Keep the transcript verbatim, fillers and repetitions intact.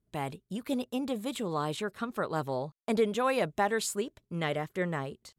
bed, you can individualize your comfort level and enjoy a better sleep night after night.